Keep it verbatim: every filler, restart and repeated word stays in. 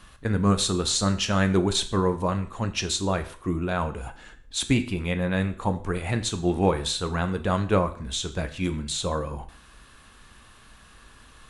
In the merciless sunshine, the whisper of unconscious life grew louder, speaking in an incomprehensible voice around the dumb darkness of that human sorrow.